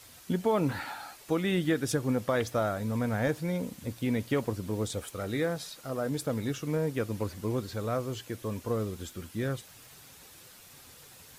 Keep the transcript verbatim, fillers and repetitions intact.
Λοιπόν, πολλοί ηγέτες έχουν πάει στα Ηνωμένα Έθνη, εκεί είναι και ο Πρωθυπουργός της Αυστραλίας, αλλά εμείς θα μιλήσουμε για τον Πρωθυπουργό της Ελλάδος και τον Πρόεδρο της Τουρκίας,